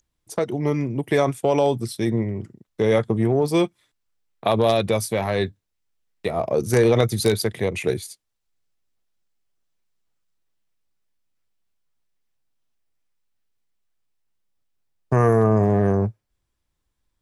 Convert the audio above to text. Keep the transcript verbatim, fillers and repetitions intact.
Zeit um einen nuklearen Fallout, deswegen der Jacke wie Hose. Aber das wäre halt, ja, sehr relativ selbsterklärend schlecht. Hm.